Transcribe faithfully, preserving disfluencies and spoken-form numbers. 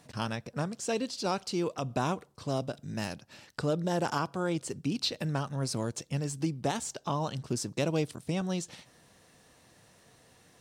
Connick, and I'm excited to talk to you about Club Med. Club Med operates beach and mountain resorts and is the best all-inclusive getaway for families